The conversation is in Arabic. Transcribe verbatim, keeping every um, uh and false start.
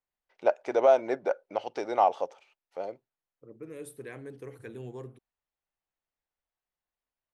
لأ، كده بقى نبدأ نحُط إيدينا على الخطر، فاهم؟ ربنا يستر يا عم، أنت روح كلّمه برضه.